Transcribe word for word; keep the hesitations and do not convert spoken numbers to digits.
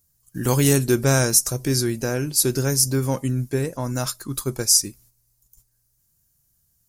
L'oriel de base trapézoïdale se dresse devant une baie en arc outrepassé.